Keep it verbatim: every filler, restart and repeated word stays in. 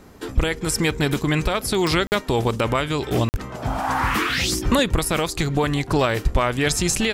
Проектно-сметная документация уже готова, добавил он. Ну и про саровских Бонни и Клайд. По версии следствия,